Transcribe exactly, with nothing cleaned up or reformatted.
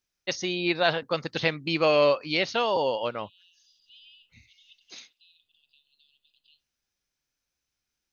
ir a conciertos en vivo y eso o, o no?